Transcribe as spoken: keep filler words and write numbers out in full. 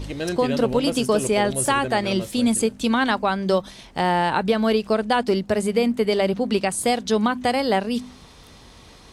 Lo scontro politico si è alzata nel fine settimana quando eh, abbiamo ricordato il Presidente della Repubblica Sergio Mattarella